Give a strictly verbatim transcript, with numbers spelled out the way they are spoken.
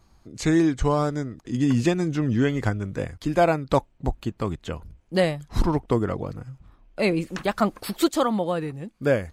제일 좋아하는 이게 이제는 좀 유행이 갔는데 길다란 떡볶이 떡 있죠. 네. 후루룩 떡이라고 하나요? 네, 약간 국수처럼 먹어야 되는. 네.